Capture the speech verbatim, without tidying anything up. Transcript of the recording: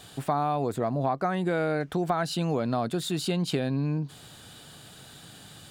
突发，我是阮慕骅。刚一个突发新闻哦，就是先前